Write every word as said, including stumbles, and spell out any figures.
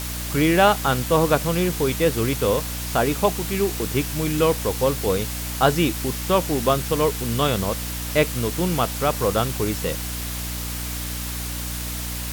ক্ৰীড়া আন্তঃগাঁথনিৰ সৈতে জড়িত চাৰিশ কোটিৰো অধিক মূল্যৰ প্ৰকল্পই আজি উত্তৰ পূৰ্বাঞ্চলৰ উন্নয়নত এক নতুন মাত্ৰা প্ৰদান কৰিছে।